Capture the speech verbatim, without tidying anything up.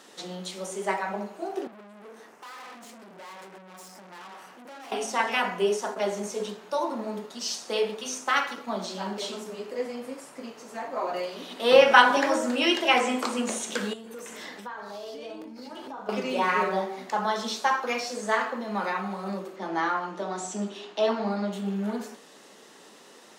Gente, vocês acabam contribuindo para a continuidade do nosso canal. Então é isso, eu agradeço a presença de todo mundo que esteve, que está aqui com a gente. Temos mil e trezentos inscritos agora, hein? E batemos mil e trezentos inscritos. Valéria, muito obrigada. Tá bom? A gente está prestes a comemorar um ano do canal, então assim, é um ano de muito